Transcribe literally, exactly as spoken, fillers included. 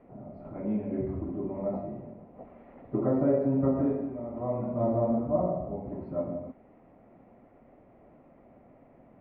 сохранения культурного наследия. Что касается непосредственно главных названных лав комплекса,